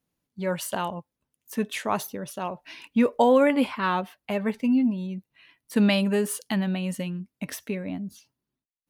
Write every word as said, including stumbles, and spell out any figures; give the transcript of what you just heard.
yourself, to trust yourself. You already have everything you need to make this an amazing experience.